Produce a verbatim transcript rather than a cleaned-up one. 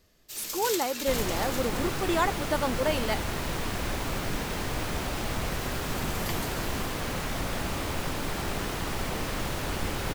School லைப்ரரியில ஒரு உருப்படியான புத்தகம் கூட இல்ல.